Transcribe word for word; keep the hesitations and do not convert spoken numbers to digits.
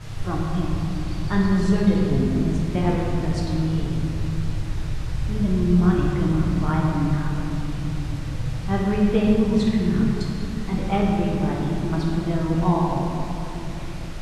from him and deserted him in his very first need. Even money could not buy him now. Everything was corrupt, and everybody must know all.